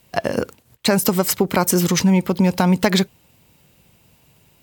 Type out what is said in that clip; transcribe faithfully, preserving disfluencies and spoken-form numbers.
często we współpracy z różnymi podmiotami, także